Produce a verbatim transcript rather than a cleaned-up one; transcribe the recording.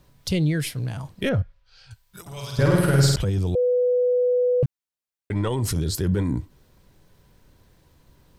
ten years from now. Yeah. Well, the Democrats play the... Been known for this. They've been